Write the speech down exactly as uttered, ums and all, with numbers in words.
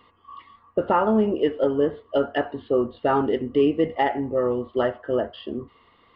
The following is a list of episodes found in David Attenborough's Life collection.